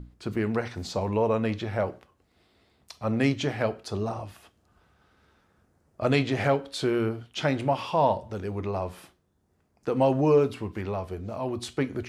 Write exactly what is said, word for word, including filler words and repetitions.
to being reconciled. Lord, I need your help. I need your help to love. I need your help to change my heart that it would love, that my words would be loving, that I would speak the